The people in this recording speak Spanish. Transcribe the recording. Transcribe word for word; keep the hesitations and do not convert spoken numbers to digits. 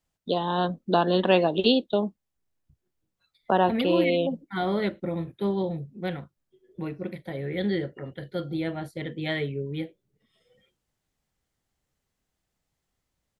ya darle el regalito A para mí me hubiera que, gustado de pronto, bueno, voy porque está lloviendo y de pronto estos días va a ser día de lluvia.